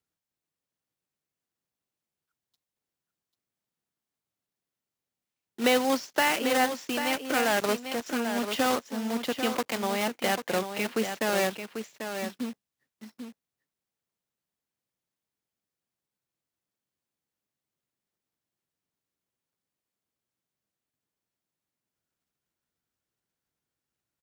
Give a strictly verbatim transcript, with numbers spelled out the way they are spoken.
Me gusta ir al cine, pero la verdad es que hace mucho, mucho tiempo que no voy al teatro. ¿Qué fuiste a ver? ¿Qué fuiste a ver?